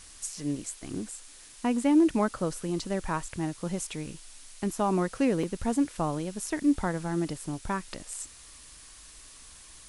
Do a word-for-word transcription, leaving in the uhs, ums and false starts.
in these things, I examined more closely into their past medical history, and saw more clearly the present folly of a certain part of our medicinal practice.